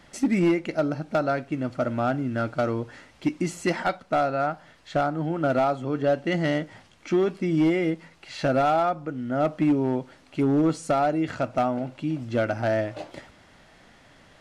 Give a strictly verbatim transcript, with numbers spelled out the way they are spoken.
इसलिए कि अल्लाह ताला की नफरमानी ना करो कि इससे हक ताला शानुहु नाराज हो जाते हैं। चौथी ये कि शराब न पियो कि वो सारी खताओं की जड़ है।